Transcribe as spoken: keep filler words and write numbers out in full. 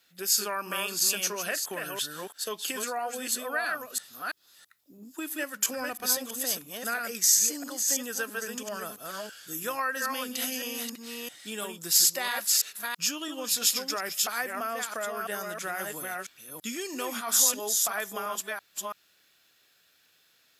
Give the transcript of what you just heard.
This is our main central headquarters, so kids are always around. We've never torn up a single thing. Not a single thing has ever been torn up. The yard is maintained. You know, the stats. Julie wants us to drive five miles per hour down the driveway. Do you know how slow five miles per hour?